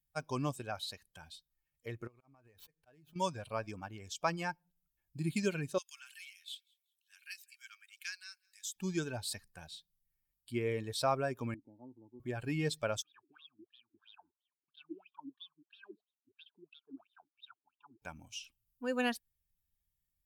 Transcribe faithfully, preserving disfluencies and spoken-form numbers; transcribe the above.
Conoce las sectas, el programa de sectarismo de Radio María España, dirigido y realizado por la R I E S, la Red Iberoamericana de Estudio de las Sectas. Quien les habla y comunica con la propia R I E S para su... Estamos. Muy buenas.